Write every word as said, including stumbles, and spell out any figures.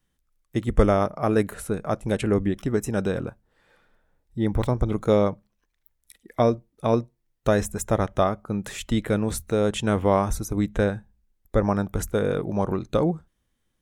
echipele aleg să atingă acele obiective, ține de ele. E important pentru că alt, alta este starea ta când știi că nu stă cineva să se uite permanent peste umărul tău